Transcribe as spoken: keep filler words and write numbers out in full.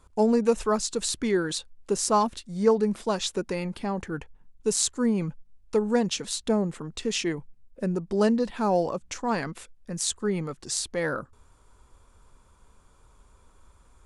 Only the thrust of spears, the soft, yielding flesh that they encountered, the scream, the wrench of stone from tissue, and the blended howl of triumph and scream of despair.